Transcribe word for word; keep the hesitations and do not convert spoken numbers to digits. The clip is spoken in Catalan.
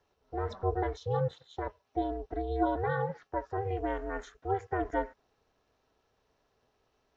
Les poblacions septentrionals passen l'hivern als sud-oest dels Estats Units.